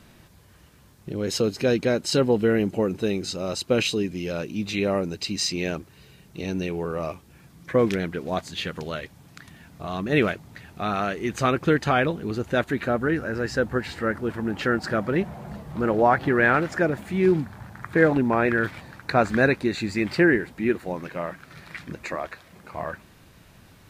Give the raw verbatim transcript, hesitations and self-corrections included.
Anyway, so it's got, got several very important things, uh, especially the uh, E G R and the T C M, and they were uh, programmed at Watson Chevrolet. Um, anyway, uh, it's on a clear title. It was a theft recovery, as I said, purchased directly from an insurance company. I'm going to walk you around. It's got a few fairly minor cosmetic issues. The interior is beautiful on the car, in the truck, car.